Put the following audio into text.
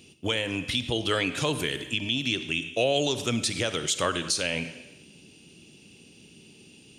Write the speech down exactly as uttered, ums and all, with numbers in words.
when people during COVID, immediately, all of them together started saying,